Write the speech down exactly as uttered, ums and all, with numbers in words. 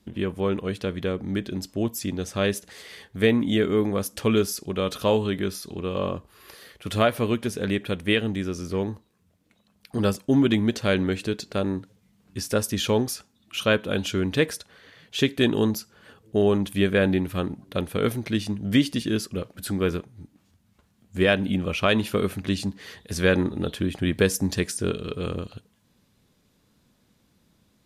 wir wollen euch da wieder mit ins Boot ziehen. Das heißt, wenn ihr irgendwas Tolles oder Trauriges oder total Verrücktes erlebt habt während dieser Saison und das unbedingt mitteilen möchtet, dann ist das die Chance. Schreibt einen schönen Text, schickt den uns und wir werden den dann veröffentlichen. Wichtig ist, oder beziehungsweise werden ihn wahrscheinlich veröffentlichen. Es werden natürlich nur die besten Texte äh,